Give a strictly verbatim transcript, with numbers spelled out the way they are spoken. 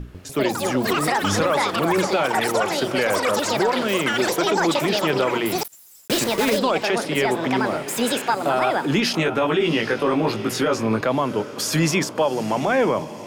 История с Дзюбой. Сразу моментально его отцепляют от сборной, и это будет лишнее давление. И, ну, отчасти я его понимаю. А, лишнее давление, которое может быть связано на команду в связи с Павлом Мамаевым,